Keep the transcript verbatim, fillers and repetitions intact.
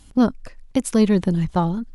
Look, it's later than I thought.